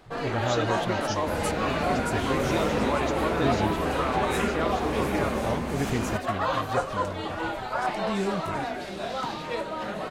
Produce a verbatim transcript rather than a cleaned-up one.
Och det finns en tur. Jättemånga. Det gör inte det.